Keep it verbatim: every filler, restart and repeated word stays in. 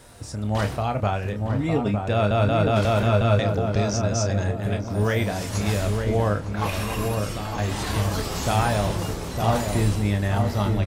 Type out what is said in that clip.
And the more I thought about it, it really does a business and a, and a great idea for for style of Disney and Amazon. Like